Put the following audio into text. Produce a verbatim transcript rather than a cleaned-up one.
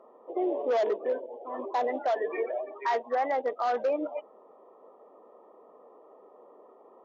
It is zoologist and paleontologist, as well as an ordained